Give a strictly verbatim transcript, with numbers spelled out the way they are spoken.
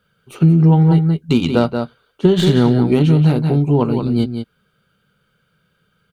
村庄内里的真实人物原生态工作了一年。